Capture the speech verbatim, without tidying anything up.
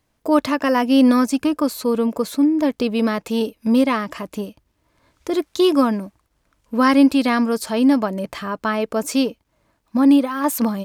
कोठाका लागि नजिकैको सोरुमको सुन्दर टिभीमाथि मेरा आँखा थिए, तर के गर्नु, वारेन्टी राम्रो छैन भन्ने थाहा पाएपछि म निराश भएँ।